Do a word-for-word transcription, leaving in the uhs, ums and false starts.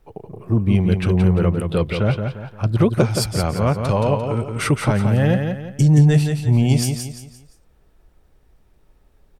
lubimy, czy umiemy robić dobrze. A druga sprawa to szukanie innych miejsc